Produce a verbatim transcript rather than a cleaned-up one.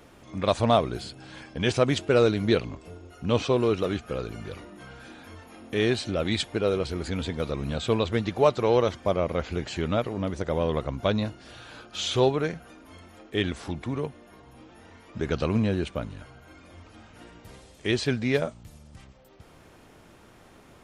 razonables en esta víspera del invierno. No solo es la víspera del invierno, es la víspera de las elecciones en Cataluña. Son las veinticuatro horas para reflexionar, una vez acabado la campaña, sobre el futuro de Cataluña y España. Es el día